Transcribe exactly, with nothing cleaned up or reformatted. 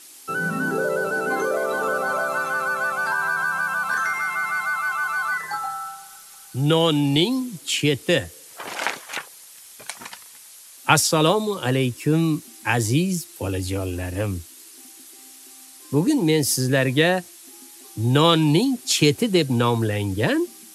Nonning cheti. Assalomu alaykum aziz bolajonlarim. Bugun men sizlarga nonning cheti deb nomlangan